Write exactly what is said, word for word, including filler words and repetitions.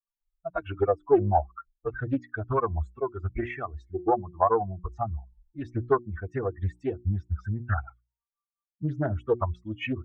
а также городской морг, подходить к которому строго запрещалось любому дворовому пацану, если тот не хотел огрести от местных санитаров. Не знаю, что там случилось.